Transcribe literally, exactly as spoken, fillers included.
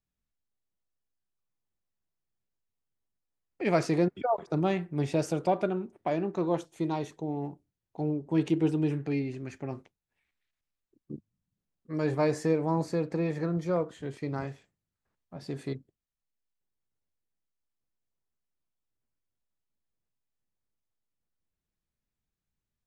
E vai ser grandes jogos também. Manchester Tottenham. Pá, eu nunca gosto de finais com, com, com equipas do mesmo país, mas pronto. Mas vai ser, vão ser três grandes jogos, as finais. Vai ser fixe.